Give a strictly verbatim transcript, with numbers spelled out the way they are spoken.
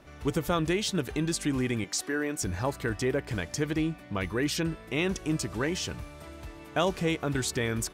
With a foundation of industry-leading experience in healthcare data connectivity, migration, and integration, L K understands